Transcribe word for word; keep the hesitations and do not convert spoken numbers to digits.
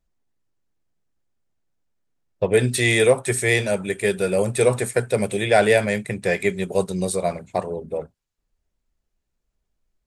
طب انتي رحتي فين قبل كده؟ لو انتي رحتي في حتة ما تقولي لي عليها، ما يمكن تعجبني بغض النظر عن الحر والجو.